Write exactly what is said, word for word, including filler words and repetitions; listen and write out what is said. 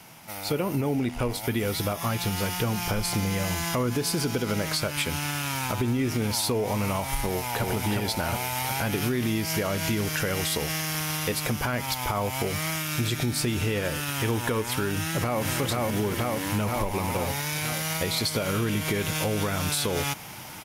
So I don't normally post videos about items I don't personally own. However, this is a bit of an exception. I've been using this saw on and off for a couple of years now, and it really is the ideal trail saw. It's compact, powerful. As you can see here, it'll go through about a foot of wood, no problem at all. It's just a really good all-round saw.